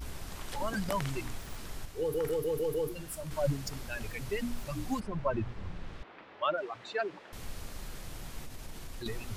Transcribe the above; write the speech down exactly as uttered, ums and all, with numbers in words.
ఉంది, సంపాదించిన దానికంటే తక్కువ సంపాదిస్తుంది. మన లక్ష్యాలు లేవు.